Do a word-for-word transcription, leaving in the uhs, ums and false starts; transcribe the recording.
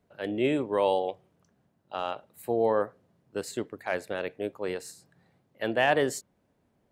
a new role uh, for the suprachiasmatic nucleus, and that is